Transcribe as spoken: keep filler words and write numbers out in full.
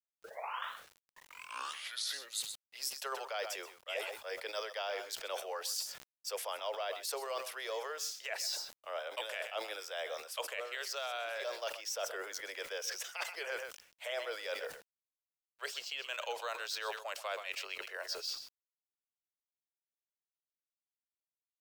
He's a durable guy too, right? Like another guy who's been a horse. So fine, I'll ride you. So we're on three overs? Yes. All right, I'm gonna, okay. I'm gonna zag on this. Okay, one. Here's uh, the unlucky sucker who's gonna get this, because I'm gonna hammer the under. Ricky Tiedemann over under zero point five Major League appearances.